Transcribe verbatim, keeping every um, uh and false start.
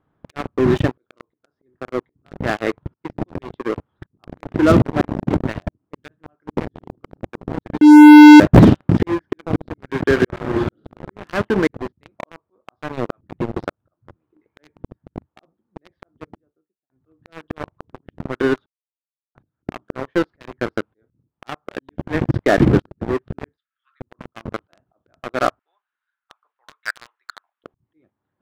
क्या पोजीशन पे करो, कितना सेल कर रहे हो, कितना क्या है, किसको बेच रहे हो, आपके फिलहाल कमाई कितना है, internet marketing have to make this thing और आपको आसान होगा आपकी टीम के साथ काम करने के लिए, राइट। अब नेक्स्ट आप जब जाते हो कि सैंपल का जो आपको मटेरियल आप ब्राउचर्स कैरी कर सकते हो, आप लिफलेट्स कैरी कर सकते हो, लिफलेट्स काम करता है। अगर आपको आपका प्रोडक्ट कैटलॉग दिखाना हो तो ठीक है,